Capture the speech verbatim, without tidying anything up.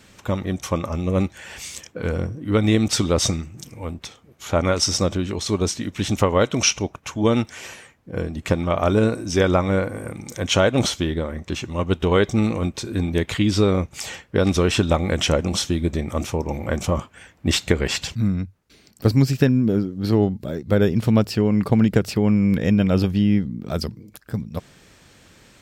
kam eben von anderen äh, übernehmen zu lassen. Und ferner ist es natürlich auch so, dass die üblichen Verwaltungsstrukturen, äh, die kennen wir alle, sehr lange äh, Entscheidungswege eigentlich immer bedeuten. Und in der Krise werden solche langen Entscheidungswege den Anforderungen einfach nicht gerecht. Hm. Was muss sich denn so bei, bei der Information, Kommunikation ändern? Also wie, also noch